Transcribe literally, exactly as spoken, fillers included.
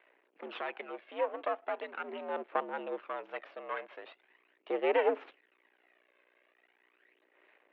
von Schalke null vier und auch bei den Anhängern von Hannover sechsundneunzig. Die Rede ist